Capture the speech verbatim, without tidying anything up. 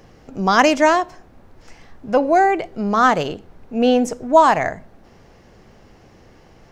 Mahdi drop? The word Mahdi means water.